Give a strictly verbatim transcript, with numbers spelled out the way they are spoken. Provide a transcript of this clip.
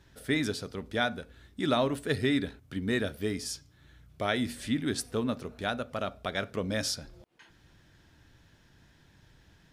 Fez essa tropiada e Lauro Ferreira, primeira vez. Pai e filho estão na tropiada para pagar promessa.